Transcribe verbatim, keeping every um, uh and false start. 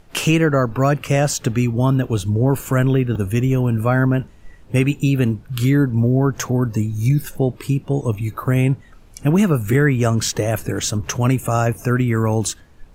catered our broadcast to be one that was more friendly to the video environment, maybe even geared more toward the youthful people of Ukraine. And we have a very young staff there, some twenty-five, thirty-year-olds